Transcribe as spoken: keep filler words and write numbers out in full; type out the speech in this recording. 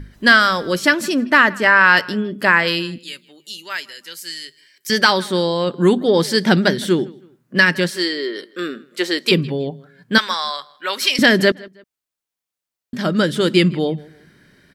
那我相信大家应该也不意外的就是知道说，如果是藤本树，那就是嗯就是电波，那么龙信生的这藤本树的电波